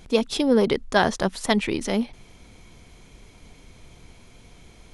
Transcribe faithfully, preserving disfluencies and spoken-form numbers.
The accumulated dust of centuries, eh?